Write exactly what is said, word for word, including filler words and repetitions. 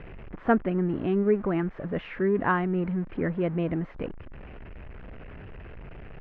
Something in the angry glance of the shrewd eye made him fear he had made a mistake.